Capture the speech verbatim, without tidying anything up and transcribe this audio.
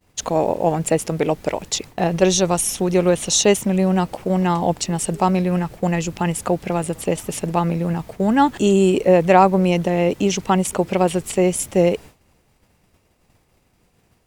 ovom cestom bilo proći. Država sudjeluje sa šest milijuna kuna, općina sa dva milijuna kuna i županijska uprava za ceste sa dva milijuna kuna i drago mi je da je i županijska uprava za ceste